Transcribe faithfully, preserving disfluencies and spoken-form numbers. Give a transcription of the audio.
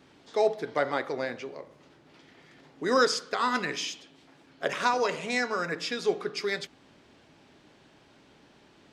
sculpted by Michelangelo. We were astonished at how a hammer and a chisel could transform